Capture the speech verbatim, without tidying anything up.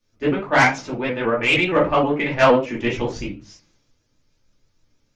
Democrats to win the remaining Republican-held judicial seats.